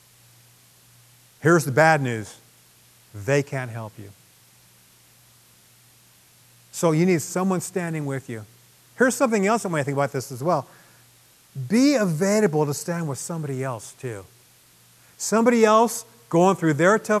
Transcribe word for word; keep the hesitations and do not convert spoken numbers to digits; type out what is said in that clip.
Here's the bad news. They can't help you. So you need someone standing with you. Here's something else I want you to think about this as well. Be available to stand with somebody else too. Somebody else going through their tough